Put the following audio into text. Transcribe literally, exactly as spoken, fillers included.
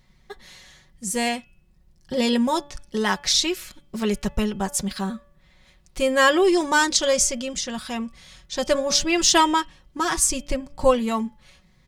זה ללמוד להקשיב ולטפל בעצמך. תנהלו יומן של ההישגים שלכם, שאתם רושמים שם מה עשיתם כל יום.